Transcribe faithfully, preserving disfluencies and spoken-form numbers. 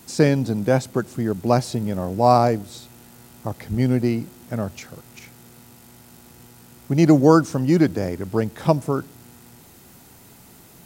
sins and desperate for your blessing in our lives, our community, and our church. We need a word from you today to bring comfort,